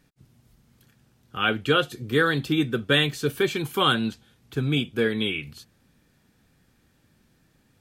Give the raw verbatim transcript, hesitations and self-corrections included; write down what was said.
I've just guaranteed the bank sufficient funds to meet their needs.